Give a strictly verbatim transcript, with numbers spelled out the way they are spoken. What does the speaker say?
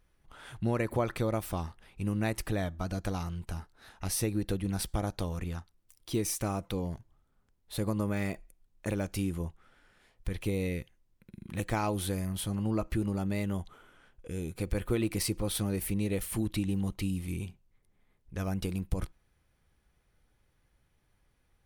Muore qualche ora fa in un nightclub ad Atlanta a seguito di una sparatoria. Chi è stato? Secondo me è relativo, perché le cause non sono nulla più nulla meno eh, che per quelli che si possono definire futili motivi davanti all'importanza